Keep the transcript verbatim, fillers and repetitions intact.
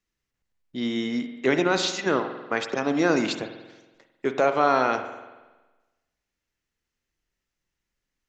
E eu ainda não assisti não, mas tá na minha lista. Eu tava.